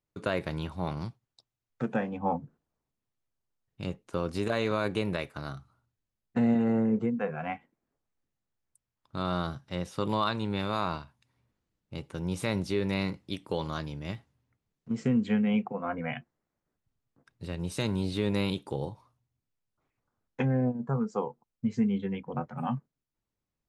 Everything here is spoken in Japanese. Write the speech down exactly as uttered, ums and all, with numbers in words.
舞台が日本。舞台日本。えっと、時代は現代かな。えー、現代だね。あー、えーそのアニメは、えっと、にせんじゅうねん以降のアニメ。にせんじゅうねん以降のアニメ。じゃあにせんにじゅうねん以降。えー、多分そう。にせんにじゅうねん以降だったかな。